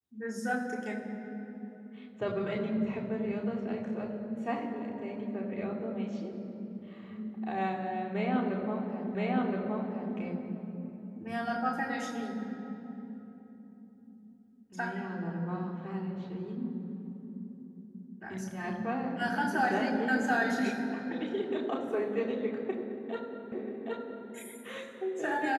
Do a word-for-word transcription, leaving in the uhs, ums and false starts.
بالضبط كده. طب بما إنك بتحبي الرياضة أسألك سؤال سهل تاني في الرياضة، ماشي؟ إمم. آه مية على أربعة كام؟ مية على أربعة كام كام؟ مية على أربعة فيها عشرين. مية صح؟ على أربعة فيها العشرين. لأ انتي استنى. عارفة لأ خمسة وعشرين في تصدقي؟ خمسة وعشرين. قولي العصايتين اللي كنت. ثانية